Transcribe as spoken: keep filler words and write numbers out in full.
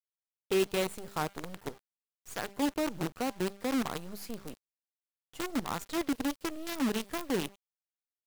ایک ایسی خاتون کو سڑکوں پر بھوکا دیکھ کر مایوسی ہوئی جو ماسٹر ڈگری کے لیے امریکہ گئی۔